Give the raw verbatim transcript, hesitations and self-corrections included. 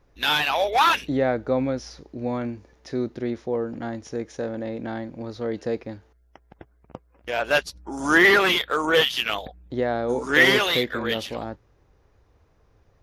nine oh one. Yeah, Gomez one, two, three, four, nine, six, seven, eight, nine was already taken. Yeah, that's really original. Yeah, it, really it was taken, original. That's why I